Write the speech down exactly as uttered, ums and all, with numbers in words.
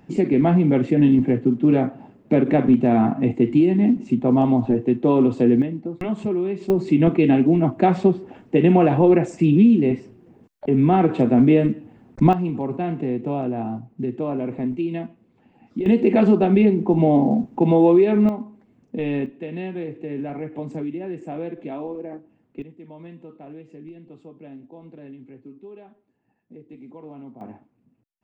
dice que más inversión en infraestructura per cápita este, tiene, si tomamos este, todos los elementos. No solo eso, sino que en algunos casos tenemos las obras civiles en marcha también, más importantes de toda la, de toda la Argentina. Y en este caso también como, como gobierno, eh, tener este, la responsabilidad de saber que ahora, que en este momento tal vez el viento sopla en contra de la infraestructura, este, que Córdoba no para.